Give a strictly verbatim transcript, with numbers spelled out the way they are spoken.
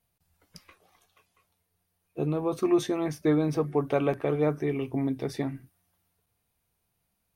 Las nuevas soluciones deben soportar la carga de la argumentación.